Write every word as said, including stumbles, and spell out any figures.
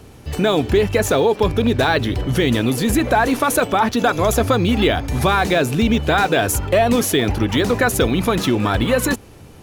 Não perca essa oportunidade. Venha nos visitar e faça parte da nossa família. Vagas limitadas. É no Centro de Educação Infantil Maria Cecília.